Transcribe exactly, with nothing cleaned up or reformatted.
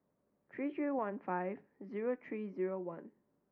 three three one five zero three zero one